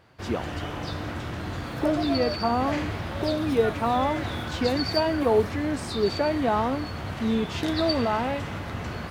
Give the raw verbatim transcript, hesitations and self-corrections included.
叫着：“公也长，公也长，前山有只死山羊，你吃肉来。”